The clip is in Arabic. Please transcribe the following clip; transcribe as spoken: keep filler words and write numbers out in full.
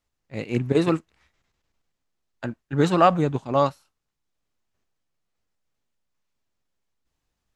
آه، البسوا البسوا الابيض وخلاص.